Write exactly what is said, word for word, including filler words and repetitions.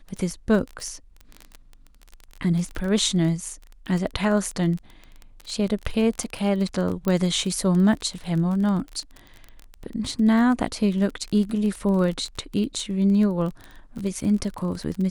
with his books and his parishioners, as at Helston she had appeared to care little whether she saw much of him or not. But now that he looked eagerly forward to each renewal of his intercourse with